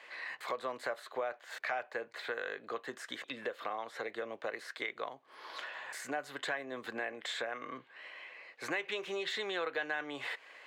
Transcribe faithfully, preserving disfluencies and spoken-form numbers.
wchodząca w skład katedr gotyckich Ile-de-France, regionu paryskiego, z nadzwyczajnym wnętrzem, z najpiękniejszymi organami